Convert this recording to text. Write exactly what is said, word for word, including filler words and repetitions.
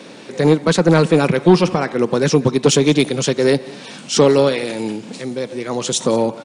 Tenéis, vais a tener al final recursos para que lo podáis un poquito seguir y que no se quede solo en, en ver, digamos, esto